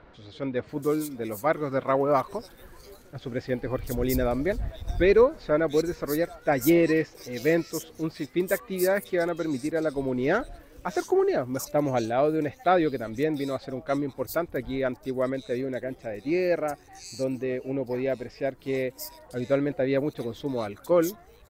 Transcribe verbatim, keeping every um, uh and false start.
Asociación de Fútbol de los Barrios de Rahue Bajo, a su presidente Jorge Molina también, pero se van a poder desarrollar talleres, eventos, un sinfín de actividades que van a permitir a la comunidad hacer comunidad. Estamos al lado de un estadio que también vino a hacer un cambio importante. Aquí antiguamente había una cancha de tierra donde uno podía apreciar que habitualmente había mucho consumo de alcohol.